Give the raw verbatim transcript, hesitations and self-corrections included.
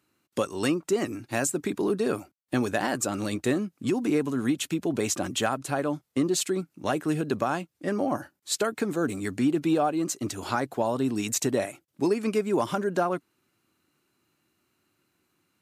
But LinkedIn has the people who do. And with ads on LinkedIn, you'll be able to reach people based on job title, industry, likelihood to buy, and more. Start converting your B two B audience into high-quality leads today. We'll even give you a one hundred dollars...